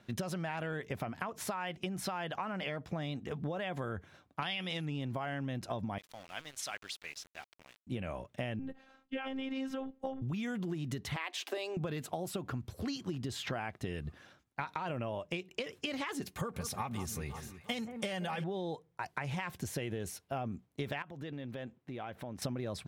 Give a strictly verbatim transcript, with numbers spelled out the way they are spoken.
It doesn't matter if I'm outside, inside, on an airplane, whatever. I am in the environment of my phone. I'm in cyberspace at that point, you know, and, yeah, and it is a, a weirdly detached thing, but it's also completely distracted. I, I don't know. It, it it has its purpose, obviously. And and I will, I, I have to say this. Um, if Apple didn't invent the iPhone, somebody else